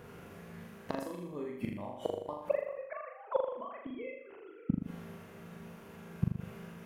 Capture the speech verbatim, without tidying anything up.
大嫂要去元朗河北。